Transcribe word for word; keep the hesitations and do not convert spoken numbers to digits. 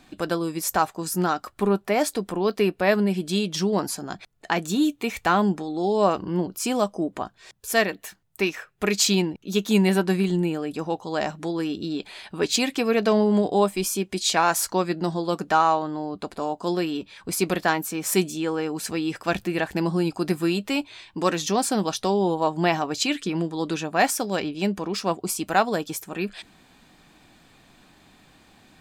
подали у відставку в знак протесту проти певних дій Джонсона. А дій тих там було, ну, ціла купа. Серед тих причин, які не задовільнили його колег, були і вечірки в урядовому офісі під час ковідного локдауну, тобто коли усі британці сиділи у своїх квартирах, не могли нікуди вийти, Борис Джонсон влаштовував мега-вечірки, йому було дуже весело, і він порушував усі правила, які створив.